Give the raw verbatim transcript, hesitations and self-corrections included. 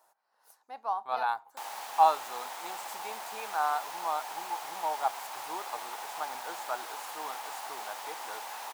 Mais bon, voilà. Ja. Also, nämlich zu dem Thema Humor, Humor, Humor gab es gesucht, also ich meine, ich, weil ich so, ich so, das wirklich.